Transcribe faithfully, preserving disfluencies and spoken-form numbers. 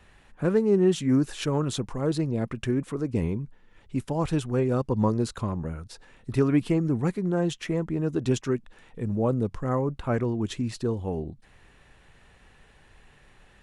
Having in his youth shown a surprising aptitude for the game, he fought his way up among his comrades until he became the recognized champion of the district and won the proud title which he still holds.